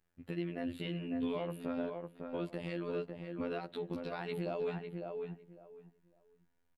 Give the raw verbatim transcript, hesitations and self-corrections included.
ابتدي من ألفين دولار، فقلت حلو ده. بدأت وكنت بعاني في الأول